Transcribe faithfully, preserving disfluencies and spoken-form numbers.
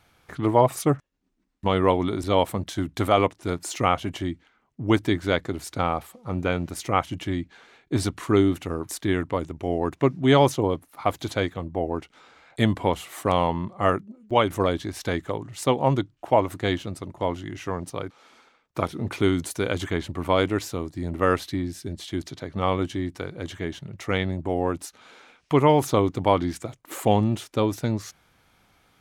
executive officer. My role is often to develop the strategy with the executive staff, and then the strategy is approved or steered by the board. But we also have to take on board input from our wide variety of stakeholders. So on the qualifications and quality assurance side, that includes the education providers, so the universities, institutes of technology, the education and training boards, but also the bodies that fund those things.